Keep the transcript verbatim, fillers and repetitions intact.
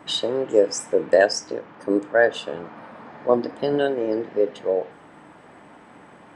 Which gives the best compression will depend on the individual